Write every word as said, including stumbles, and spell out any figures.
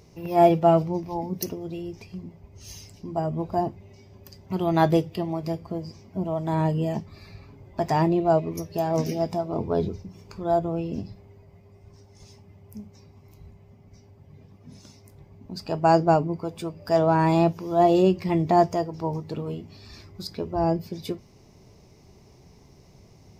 आज बाबू बहुत रो रही थी। बाबू का रोना देख के मुझे खुद रोना आ गया। पता नहीं बाबू को क्या हो गया था, बाबू आज पूरा रोई। उसके बाद बाबू को चुप करवाए, पूरा एक घंटा तक बहुत रोई। उसके बाद फिर चुप